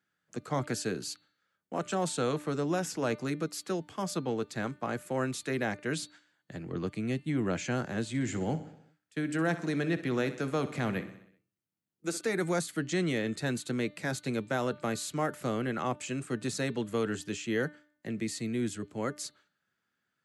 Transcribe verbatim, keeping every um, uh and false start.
The Caucasus. Watch also for the less likely but still possible attempt by foreign state actors, and we're looking at you, Russia, as usual, to directly manipulate the vote counting. The state of West Virginia intends to make casting a ballot by smartphone an option for disabled voters this year, N B C News reports.